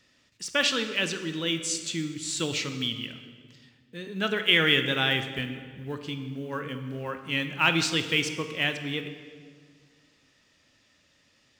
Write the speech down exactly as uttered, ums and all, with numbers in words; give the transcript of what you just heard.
especially as it relates to social media. Another area that I've been working more and more in, obviously Facebook ads. We have